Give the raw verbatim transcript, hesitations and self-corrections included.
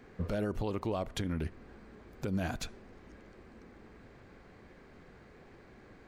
a better political opportunity than that.